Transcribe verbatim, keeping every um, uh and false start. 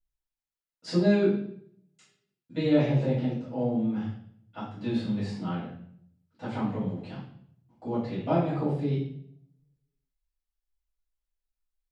Så nu ber jag helt enkelt om att du som lyssnar tar fram plånboken, går till Buy Me A Coffee